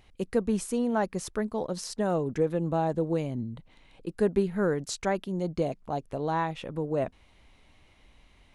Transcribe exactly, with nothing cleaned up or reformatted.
It could be seen like a sprinkle of snow driven by the wind. It could be heard striking the deck like the lash of a whip.